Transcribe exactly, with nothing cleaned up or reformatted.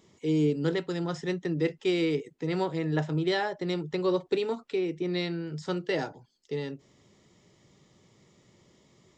eh, no le podemos hacer entender que tenemos en la familia, tenemos, tengo dos primos que tienen, son T E A, po, tienen